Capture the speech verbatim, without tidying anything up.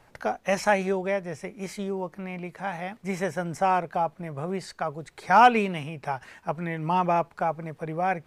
का ऐसा ही हो गया जैसे इस युवक ने लिखा है, जिसे संसार का, अपने भविष्य का कुछ ख्याल ही नहीं था, अपने माँ बाप का, अपने परिवार